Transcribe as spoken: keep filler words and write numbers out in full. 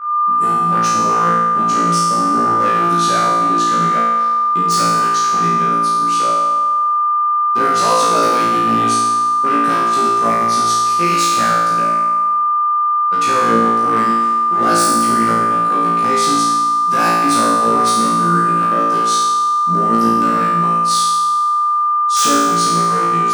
in much more wilderness or rural area. This album is coming up inside the next twenty minutes or so. There's also, by the way, good news when it comes to the province's case count today. Ontario reporting less than three hundred COVID cases. That is our lowest number in about this more than nine months. Certainly some of our news.